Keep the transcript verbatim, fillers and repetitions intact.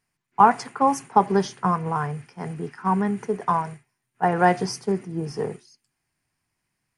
Articles published online can be commented on by registered users.